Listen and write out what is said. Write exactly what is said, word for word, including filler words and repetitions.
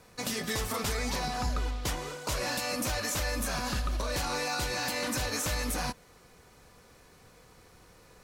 Keep you from danger. Oh yeah, enter the center. Oh yeah, oh yeah, oh yeah, enter the center.